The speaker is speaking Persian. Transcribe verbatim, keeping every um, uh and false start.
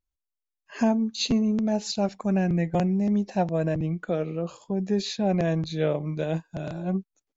همچنین مصرف کنندگان نمیتوانند این کار را خودشان انجام دهند.